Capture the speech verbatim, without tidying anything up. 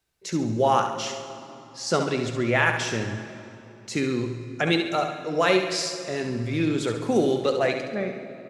to watch somebody's reaction to, I mean, uh, likes and views are cool, but like, right.